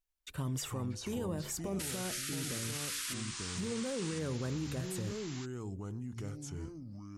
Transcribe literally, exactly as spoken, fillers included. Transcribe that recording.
Comes from B O F sponsor eBay. You'll know real when you get it. You'll know real when you get it.